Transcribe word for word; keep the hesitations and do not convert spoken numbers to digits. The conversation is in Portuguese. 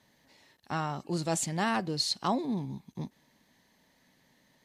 ah, os vacinados, há um, um